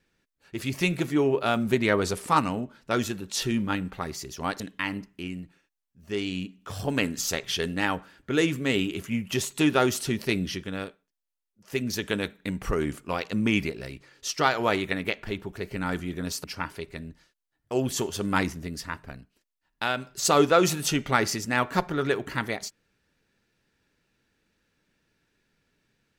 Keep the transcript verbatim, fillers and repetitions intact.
If you think of your um, video as a funnel, those are the two main places, right? And, and in the comments section. Now, believe me, if you just do those two things, you're going to things are going to improve, like immediately. Straight away, you're going to get people clicking over, you're going to start traffic, and all sorts of amazing things happen. Um, so those are the two places. Now, a couple of little caveats.